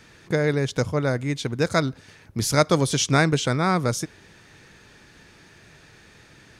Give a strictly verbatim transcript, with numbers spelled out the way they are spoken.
כאלה שאתה יכול להגיד שבדרך כלל משרד טוב עושה שניים בשנה, ועשי...